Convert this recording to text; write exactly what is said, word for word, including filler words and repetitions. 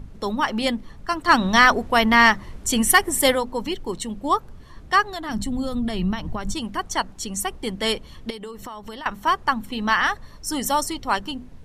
tố ngoại biên, căng thẳng Nga-Ukraine, chính sách Zero Covid của Trung Quốc. Các ngân hàng trung ương đẩy mạnh quá trình thắt chặt chính sách tiền tệ để đối phó với lạm phát tăng phi mã, rủi ro suy thoái kinh